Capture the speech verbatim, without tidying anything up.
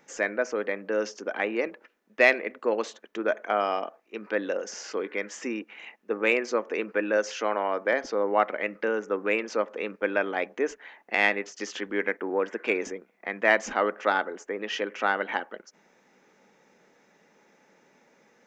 sender, so it enters to the eye end, then it goes to the uh, impellers. So you can see the vanes of the impellers shown over there. So the water enters the vanes of the impeller like this, and it's distributed towards the casing, and that's how it travels. The initial travel happens.